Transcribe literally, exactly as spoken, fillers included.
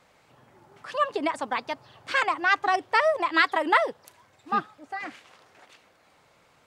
ខ្ញុំជាអ្នកសម្រេចចិត្តថាអ្នកណាត្រូវទៅអ្នកណាត្រូវនៅមកឧស្សាហ៍